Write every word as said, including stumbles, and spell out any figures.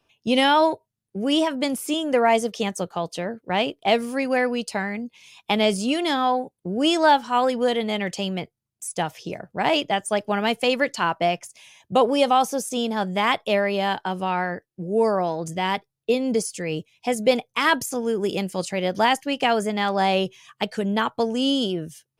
You know, we have been seeing the rise of cancel culture, right? Everywhere we turn. And as you know, we love Hollywood and entertainment stuff here, right? That's like one of my favorite topics. But we have also seen how that area of our world, that industry, has been absolutely infiltrated. Last week I was in L A. I could not believe